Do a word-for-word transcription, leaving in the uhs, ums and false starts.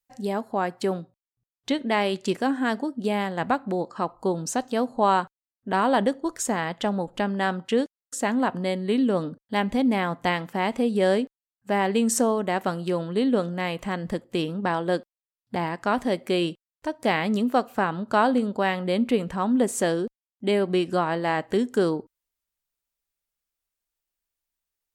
giáo khoa chung. Trước đây chỉ có hai quốc gia là bắt buộc học cùng sách giáo khoa. Đó là Đức Quốc xã trong một trăm năm trước sáng lập nên lý luận làm thế nào tàn phá thế giới, và Liên Xô đã vận dụng lý luận này thành thực tiễn bạo lực. Đã có thời kỳ, tất cả những vật phẩm có liên quan đến truyền thống lịch sử đều bị gọi là tứ cựu.